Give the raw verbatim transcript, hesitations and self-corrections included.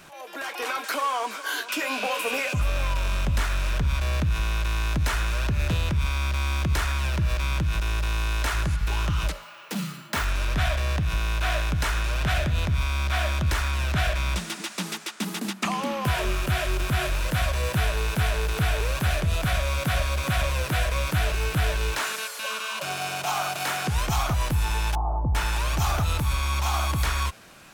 Black and I'm calm, king born from here.